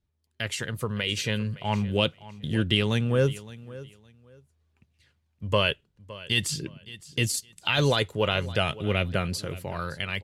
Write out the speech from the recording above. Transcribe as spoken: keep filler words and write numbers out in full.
extra information on what you're dealing with. But it's it's I like what I've done what I've done so far, and I